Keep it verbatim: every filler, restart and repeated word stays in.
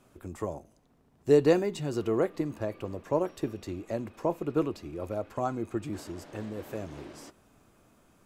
control. Their damage has a direct impact on the productivity and profitability of our primary producers and their families.